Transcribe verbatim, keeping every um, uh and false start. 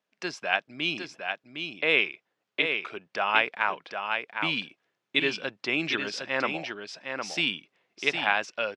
does that mean? Does that mean? A. It A. could die it out. Could die out. B. It B. is a dangerous, it is a animal. dangerous animal. C. It C. has a